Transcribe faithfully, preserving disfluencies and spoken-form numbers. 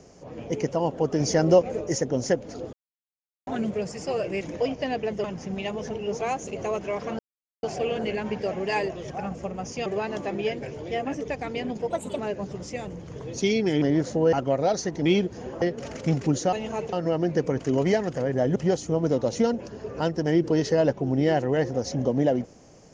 es que estamos potenciando ese concepto. En un proceso de, hoy está en la planta, si miramos los A S, estaba trabajando solo en el ámbito rural, transformación urbana también, y además está cambiando un poco el sistema de construcción. Sí, me, me fue acordarse que Medir eh, impulsado nuevamente por este gobierno a través de la LUPIO, su nombre de dotación. Antes Medir podía llegar a las comunidades rurales hasta cinco mil habitantes.